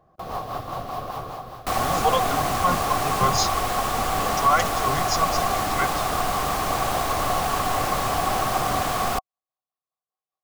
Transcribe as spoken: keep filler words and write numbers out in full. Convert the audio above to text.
Follow the movement of the bus, trying to read something into it.